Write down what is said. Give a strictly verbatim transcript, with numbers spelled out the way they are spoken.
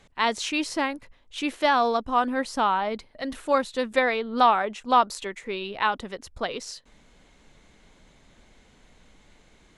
As she sank, she fell upon her side and forced a very large lobster tree out of its place.